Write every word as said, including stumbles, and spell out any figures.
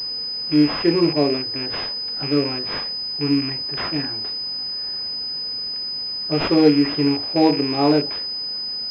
You shouldn't hold like that, otherwise it wouldn't make the sound. Also, you can hold the mallet